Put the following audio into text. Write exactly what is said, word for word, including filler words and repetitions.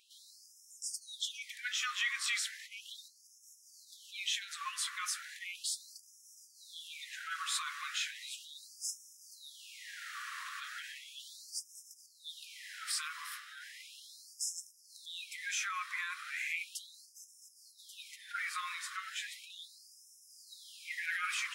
Windshield, you can see some windshields have also got some paints. Driver's side windshields. I've said it before. Do the shop yet, I hate. Everybody's on these coaches. You're gonna gotta shoot